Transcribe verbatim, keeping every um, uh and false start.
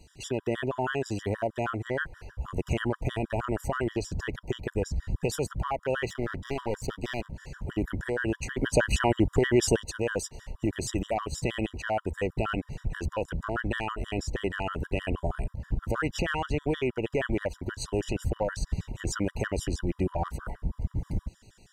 You see the dandelions as you head down here. The camera panned down in front of you just to take a peek at this. This was the population to begin with. So again, when you compare the treatments I've shown you previously to this, you can see the outstanding job that they've done is both to burn down and stay down to the dandelion. Very challenging weed, but again, we have some good solutions for us and some of the chemistries we do offer.